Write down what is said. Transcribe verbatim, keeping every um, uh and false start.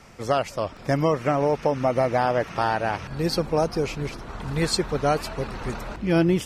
Zašto? Ne možda lopom da davet para. Nisam platio još ništa. Nisi podaci potpiti. Ja nisam